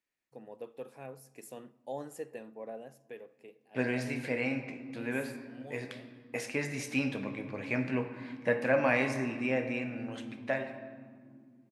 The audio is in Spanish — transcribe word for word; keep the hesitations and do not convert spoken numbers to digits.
como Doctor House, que son once temporadas, pero que hay Pero es diferente, tú debes, es muy es, buena. es que es distinto, porque por ejemplo, la trama es del día a día en un hospital.